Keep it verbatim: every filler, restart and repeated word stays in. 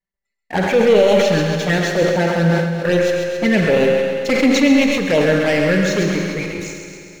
After the election, Chancellor Papin urged Hindenburg to continue to govern by emergency decrees.